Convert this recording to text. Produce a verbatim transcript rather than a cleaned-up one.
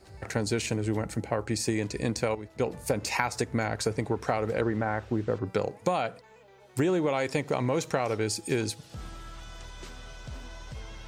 Transition as we went from PowerPC into Intel. We built fantastic Macs. I think we're proud of every Mac we've ever built. But really what I think I'm most proud of is, is